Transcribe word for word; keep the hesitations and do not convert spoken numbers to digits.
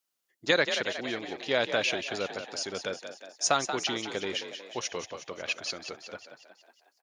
Gyereksereg újongó kiáltásai közepette született, szánkó csilingelés, ostorpattogás köszöntötte.